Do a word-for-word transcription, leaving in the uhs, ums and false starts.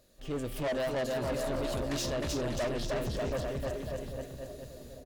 Käsepferde, siehst du mich und nicht natürlich deine Steine.